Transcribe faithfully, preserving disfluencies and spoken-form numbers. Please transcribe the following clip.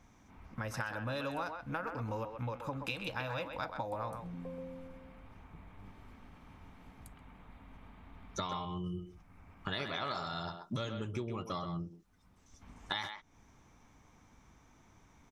Mày xài là mê luôn á, nó rất là mượt, mượt không kém gì iOS của Apple đâu. Còn hồi nãy bảo là bên bên Trung là còn à